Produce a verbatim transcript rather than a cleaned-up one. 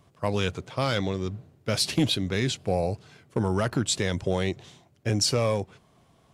probably at the time, one of the best teams in baseball from a record standpoint. And so